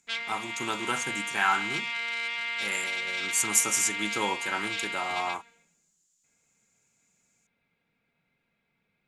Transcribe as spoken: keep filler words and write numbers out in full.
Ha avuto una durata di tre anni e sono stato seguito chiaramente da